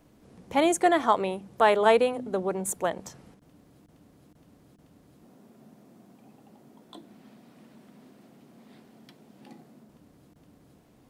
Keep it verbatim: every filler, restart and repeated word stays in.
Penny's going to help me by lighting the wooden splint.